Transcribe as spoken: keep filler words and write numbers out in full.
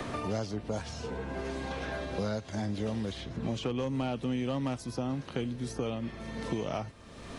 وظیفه است، باید انجام بشه. ماشاءالله مردم ایران مخصوصا خیلی دوست دارن تو